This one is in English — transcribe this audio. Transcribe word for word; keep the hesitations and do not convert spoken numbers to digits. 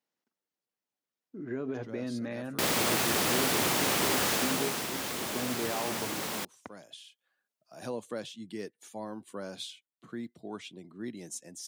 Rubber Band Man was the single from the album. HelloFresh. Uh, HelloFresh, you get farm fresh, pre-portioned ingredients and